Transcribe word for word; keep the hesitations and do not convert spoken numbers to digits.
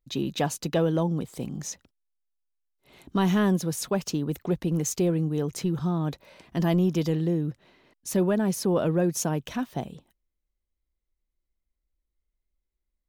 just to go along with things. My hands were sweaty with gripping the steering wheel too hard, and I needed a loo, so when I saw a roadside cafe,